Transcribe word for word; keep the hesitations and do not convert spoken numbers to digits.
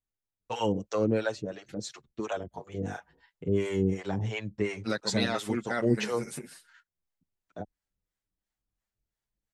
Todo, todo lo de la ciudad, la infraestructura, la comida, eh, la gente, La o sea, comida nos full gustó carne. mucho.